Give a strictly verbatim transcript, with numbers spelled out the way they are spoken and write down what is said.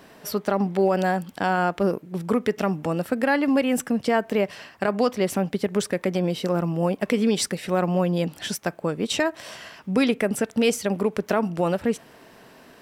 у тромбона. В группе тромбонов играли в Мариинском театре. Работали в Санкт-Петербургской академии филармонии, академической филармонии Шостаковича. Были концертмейстером группы тромбонов.